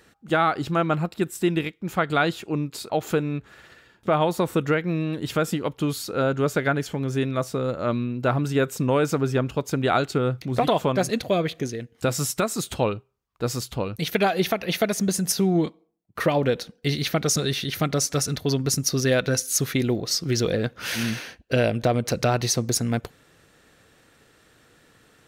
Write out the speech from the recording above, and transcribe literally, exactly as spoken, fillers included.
ja, ich meine, man hat jetzt den direkten Vergleich und auch wenn bei House of the Dragon, ich weiß nicht, ob du es, äh, du hast ja gar nichts von gesehen, Lasse, ähm, da haben sie jetzt ein neues, aber sie haben trotzdem die alte Musik doch, doch, von. Das Intro habe ich gesehen. Das ist, das ist toll. Das ist toll. Ich, find, ich, fand, ich fand das ein bisschen zu crowded. Ich, ich fand, das, ich, ich fand das, das Intro so ein bisschen zu sehr, da ist zu viel los, visuell. Mhm. Ähm, damit, da hatte ich so ein bisschen mein Problem.